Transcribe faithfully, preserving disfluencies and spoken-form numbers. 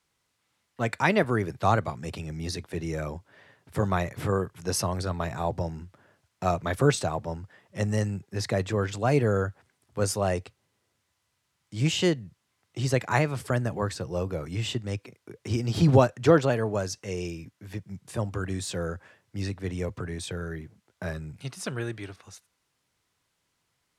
like, I never even thought about making a music video for my for the songs on my album, uh, my first album. And then this guy, George Leiter, was like, you should, he's like, I have a friend that works at Logo. You should make, he, and he was, George Leiter was a v- film producer, music video producer, and he did some really beautiful stuff.